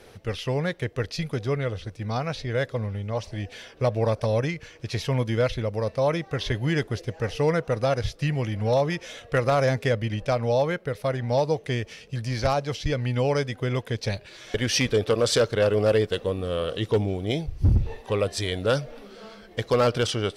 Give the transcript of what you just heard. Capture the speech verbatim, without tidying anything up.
Persone che per cinque giorni alla settimana si recano nei nostri laboratori, e ci sono diversi laboratori, per seguire queste persone, per dare stimoli nuovi, per dare anche abilità nuove, per fare in modo che il disagio sia minore di quello che c'è. È riuscita intorno a sé a creare una rete con i comuni, con l'azienda e con altre associazioni.